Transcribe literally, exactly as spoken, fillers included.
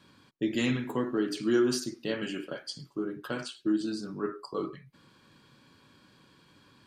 The game incorporates realistic damage effects, including cuts, bruises, and ripped clothing.